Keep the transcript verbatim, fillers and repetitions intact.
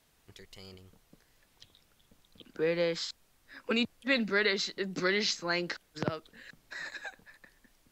entertaining. British. When you type in British, British slang comes up.